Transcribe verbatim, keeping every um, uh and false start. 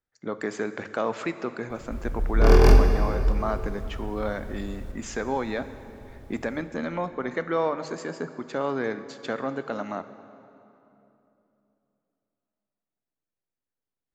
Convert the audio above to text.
Lo que es el pescado frito, que es bastante popular, acompañado de tomate, lechuga y, y cebolla. Y también tenemos, por ejemplo, no sé si has escuchado del chicharrón de calamar.